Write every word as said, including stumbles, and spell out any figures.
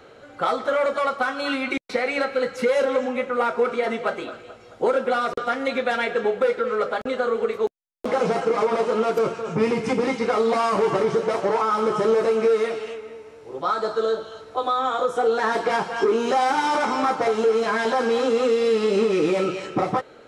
കൽത്തറോടത്തോളം തണ്ണിയിൽ ഇടി ശരീരത്തിൽ ചേറിൽ മുങ്ങിയിട്ടുള്ള ആ കോട്ടിയാധിപതി ഒരു ഗ്ലാസ് തണ്ണിക്ക് പേനായിട്ട് മുമ്പായിട്ടുള്ള തണ്ണി തറു കുടിക്കും ശത്രു അവിടെ ചെന്നിട്ട് വിളിച്ച് വിളിച്ചിട്ട് അള്ളാഹു പരിശുദ്ധ ഖുർആനിൽ ചെല്ലടെങ്കിൽ ഖുർആനത്തില് പ്രപഞ്ച